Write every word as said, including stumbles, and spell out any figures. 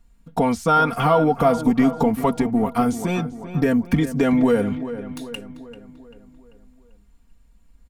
concern how workers go dey comfortable and say dem treat dem well.